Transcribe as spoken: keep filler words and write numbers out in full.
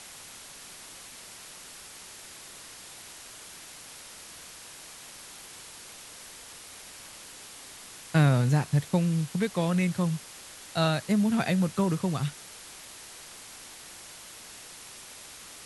Ờ, dạ thật không không biết có nên không. Ờ, em muốn hỏi anh một câu được không ạ?